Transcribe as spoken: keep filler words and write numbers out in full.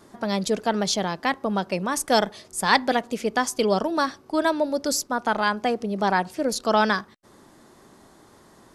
menganjurkan masyarakat memakai masker saat beraktivitas di luar rumah guna memutus mata rantai penyebaran virus corona.